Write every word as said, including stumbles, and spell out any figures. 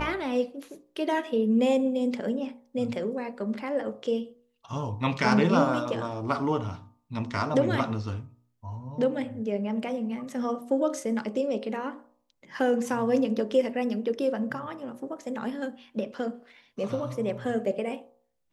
Cá này, cái đó thì nên nên thử nha, Ừ. nên thử qua cũng khá là ok. Ồ, ngâm cá đấy Nổi mấy là chợ. là lặn luôn hả? Ngâm cá là Đúng mình rồi, lặn được rồi. đúng rồi, Ồ. giờ ngắm cá giờ ngắm san hô Phú Quốc sẽ nổi tiếng về cái đó hơn so với những chỗ kia. Thật ra những chỗ kia vẫn có nhưng mà Phú Quốc sẽ nổi hơn, đẹp hơn. Biển Phú Quốc sẽ đẹp À. hơn về cái đấy.